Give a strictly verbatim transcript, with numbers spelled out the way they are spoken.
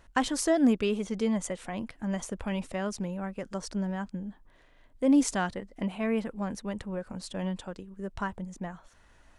"I shall certainly be here to dinner," said Frank, "unless the pony fails me or I get lost on the mountain." Then he started, and Harriet at once went to work on Stone and Toddy with a pipe in his mouth.